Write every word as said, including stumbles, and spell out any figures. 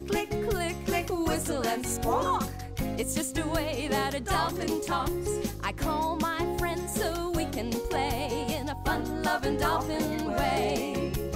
Click, click, click, whistle and squawk. It's just a way that a dolphin talks. I call my friends so we can play in a fun-loving dolphin way.